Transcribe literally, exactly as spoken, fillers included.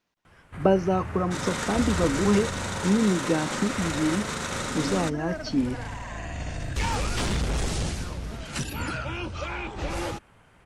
bazakuramutsa kandi baguhe n'imigati ibiri uzayakira